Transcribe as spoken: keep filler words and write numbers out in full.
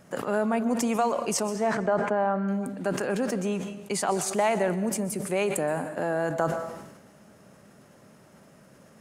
Uh, maar ik moet hier wel iets over zeggen. Dat, um, dat Rutte, die is als leider, moet hij natuurlijk weten uh, dat...